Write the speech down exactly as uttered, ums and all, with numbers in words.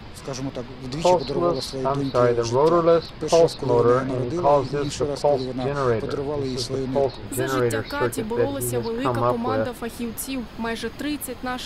скажімо так, вдвічі подарувала своїй доньці життя. Перший раз, коли вона народила, і інший раз, коли вона подарувала їй свою нирку. За життя Каті боролася велика команда фахівців, майже тридцять наших